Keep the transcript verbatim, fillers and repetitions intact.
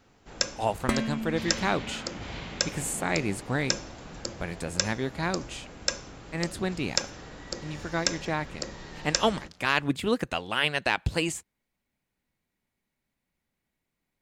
All from the comfort of your couch. Because society is great, but it doesn't have your couch. And it's windy out. And you forgot your jacket. And oh my God, would you look at the line at that place?